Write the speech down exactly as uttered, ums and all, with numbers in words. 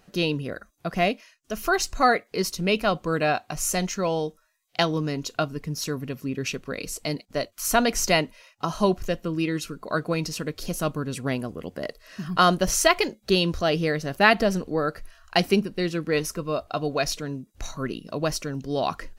game here, okay? The first part is to make Alberta a central element of the Conservative leadership race, and that to some extent a hope that the leaders are going to sort of kiss Alberta's ring a little bit. Mm-hmm. Um, the second gameplay here is that if that doesn't work, I think that there's a risk of a of a Western party, a Western bloc